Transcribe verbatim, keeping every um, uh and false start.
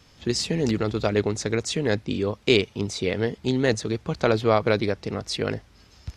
L'espressione di una totale consacrazione a Dio è, insieme, il mezzo che porta alla sua pratica attenuazione.